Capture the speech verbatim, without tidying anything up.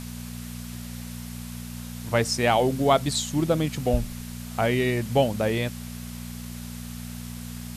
vai ser algo absurdamente bom. Aí, bom, daí